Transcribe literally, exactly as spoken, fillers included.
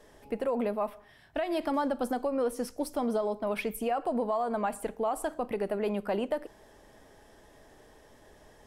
Петроглифов. Ранее команда познакомилась с искусством залотного шитья, побывала на мастер-классах по приготовлению калиток